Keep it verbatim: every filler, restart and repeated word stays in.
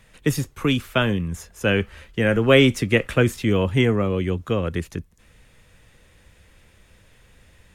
This is pre-phones. So, you know, the way to get close to your hero or your god is to